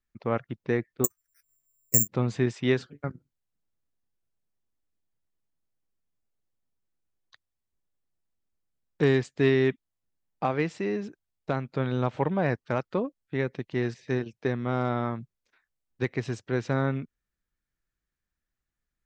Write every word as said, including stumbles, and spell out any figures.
arquitecto. Entonces, sí es una... Este, a veces, tanto en la forma de trato, fíjate que es el tema de que se expresan